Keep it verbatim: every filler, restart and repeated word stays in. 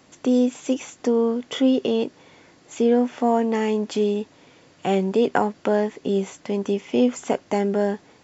T six two three eight Zero four nine G and Date of birth IS twenty Fifth September